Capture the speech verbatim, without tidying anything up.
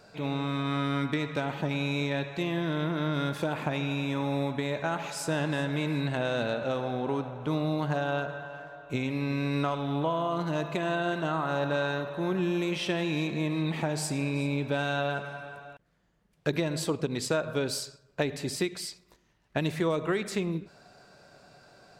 بتحية فحيوا بأحسن منها أو ردوها إن الله كان على كل شيء حسيبا. Again, Surah An-Nisa, verse eighty-six. And if you are greeting